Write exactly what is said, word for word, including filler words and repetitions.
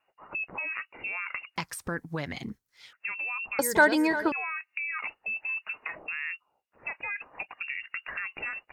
expert women. Starting your career.